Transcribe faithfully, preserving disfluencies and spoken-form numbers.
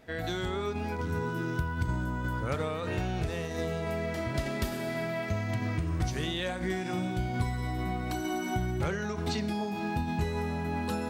걸었네. 죄악으로 얼룩진 몸